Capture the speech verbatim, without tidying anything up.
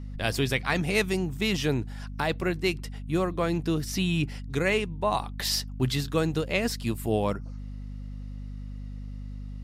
Uh, so he's like, I'm having vision. I predict you're going to see gray box, which is going to ask you for